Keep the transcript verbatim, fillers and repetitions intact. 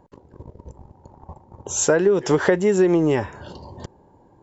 салют выходи за меня